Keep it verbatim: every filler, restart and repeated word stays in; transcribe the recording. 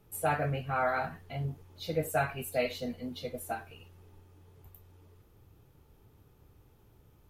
Sagamihara and Chigasaki Station in Chigasaki.